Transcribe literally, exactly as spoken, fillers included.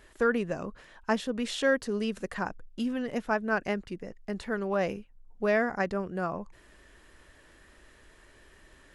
Thirty, though, I shall be sure to leave the cup, even if I've not emptied it, and turn away. Where, I don't know.